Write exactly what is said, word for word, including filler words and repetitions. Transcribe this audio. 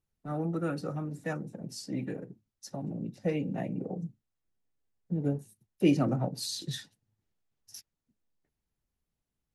然后温布顿的时候，他们非常喜欢吃一个草莓配奶油，那个非常的好吃。